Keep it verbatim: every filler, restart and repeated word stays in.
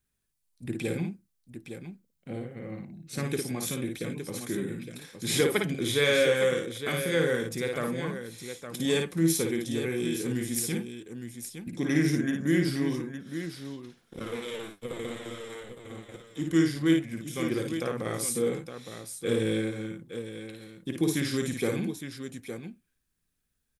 de piano, de piano. Euh, centre de formation de piano parce que j'ai en fait, j'ai un frère direct à moi qui est plus, je dirais, un musicien. Du coup, lui, lui joue, lui joue, euh, euh, il peut jouer du, disons, de la guitare basse, euh, euh, il peut aussi jouer du piano.